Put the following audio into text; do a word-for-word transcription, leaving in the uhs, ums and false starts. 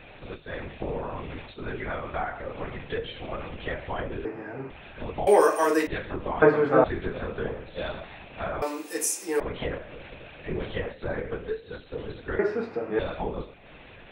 the same forum, so that you have a backup when you ditch one and can't find it again. Or are they different boxes? Two different things, yeah. Um, um, it's, you know, we can't, we can't say, but this system is great. This system, yeah. Hold on.